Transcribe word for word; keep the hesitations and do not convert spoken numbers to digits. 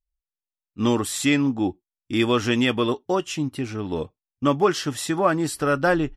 Нурсингу и его жене было очень тяжело, но больше всего они страдали